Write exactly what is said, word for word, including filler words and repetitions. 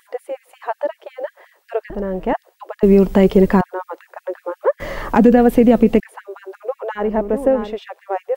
අටසිය විසිහතර කියන දුරකථන අංකයත් ඔබට විවෘතයි කියන කාරණාව මතක් කරන ගමන්ම අද දවසේදී අපිත් එක්ක සම්බන්ධ වුණු නාරි හා ප්‍රසව විශේෂඥ වෛද්‍ය